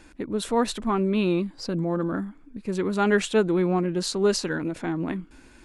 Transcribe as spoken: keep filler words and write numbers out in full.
"It was forced upon me," said Mortimer, "because it was understood that we wanted a solicitor in the family."